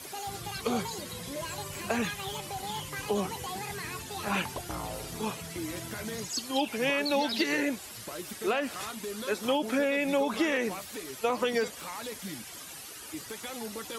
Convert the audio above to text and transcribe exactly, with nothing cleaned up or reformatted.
No pain, no gain. Life, there's no pain, no gain. Nothing is.